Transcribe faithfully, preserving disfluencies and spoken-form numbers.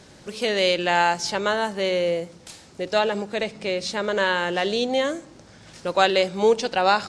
Surge de las llamadas de, de todas las mujeres que llaman a la línea, lo cual es mucho trabajo.